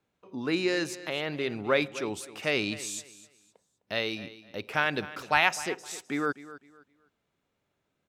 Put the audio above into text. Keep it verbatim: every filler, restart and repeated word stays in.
Leah's and in Rachel's case, a, a kind of classic spiritual